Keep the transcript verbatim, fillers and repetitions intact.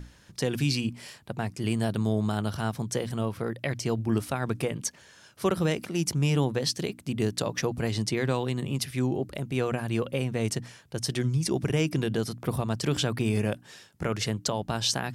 Televisie, dat maakt Linda de Mol maandagavond tegenover R T L Boulevard bekend. Vorige week liet Merel Westrik, die de talkshow presenteerde, al in een interview op N P O Radio één weten dat ze er niet op rekende dat het programma terug zou keren. Producent Talpa staakte